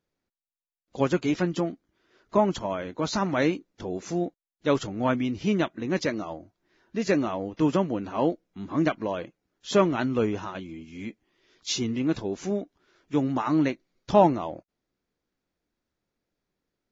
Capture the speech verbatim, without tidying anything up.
過咗幾分鐘，剛才嗰三位屠夫又從外面牽入另一隻牛，呢隻牛到咗門口唔肯入內，雙眼淚下如雨。前面嘅屠夫用猛力拖牛。